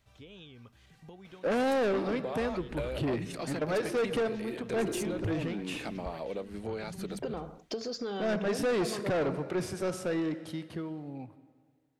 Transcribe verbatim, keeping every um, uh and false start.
game, but we don't... É, eu não entendo por quê. Ainda mais isso aqui é muito pertinho pra gente. É, mas é isso, cara. Eu vou precisar sair aqui que eu...